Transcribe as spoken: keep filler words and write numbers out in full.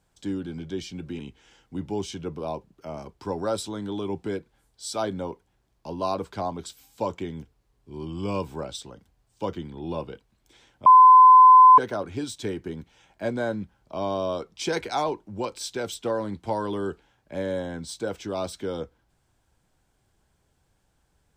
dude, in addition to Beanie. We bullshit about uh, pro wrestling a little bit. Side note, a lot of comics fucking love wrestling. Fucking love it. Uh, check out his taping, and then uh, check out what Steph Starling Parlor and Steph Juraska